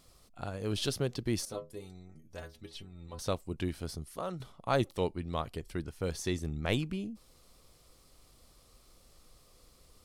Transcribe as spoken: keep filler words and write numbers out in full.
Uh, it was just meant to be something that Mitch and myself would do for some fun. I thought we might get through the first season, maybe.